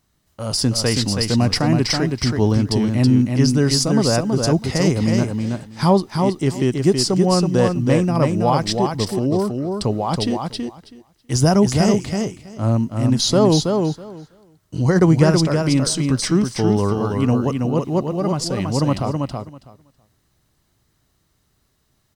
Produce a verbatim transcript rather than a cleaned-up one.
Uh, sensationalist? Am I trying to trick people into? And is there some of that that's okay? I mean, I mean, how how if it gets someone that may not have watched it before to watch it, is that okay? Okay. Um, and if so, where do we got to start being super truthful, or you know what? You know what? What what am I saying? What am I talking? What am I talking?